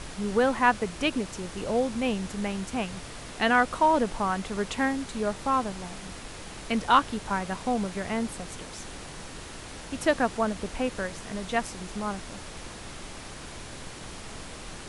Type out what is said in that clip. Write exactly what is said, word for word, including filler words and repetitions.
You will have the dignity of the old name to maintain, and are called upon to return to your fatherland, and occupy the home of your ancestors. He took up one of the papers and adjusted his monocle.